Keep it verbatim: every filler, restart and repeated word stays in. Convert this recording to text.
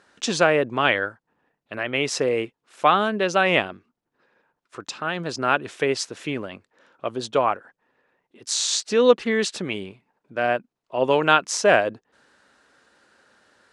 Much as I admire, and I may say fond as I am, for time has not effaced the feeling of his daughter, it still appears to me that, although not said,